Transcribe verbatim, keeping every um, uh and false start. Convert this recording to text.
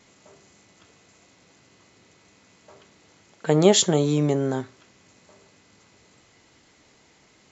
конечно именно